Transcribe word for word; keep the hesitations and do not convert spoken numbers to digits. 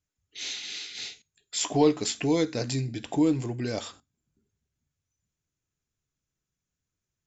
сколько стоит один биткоин в рублях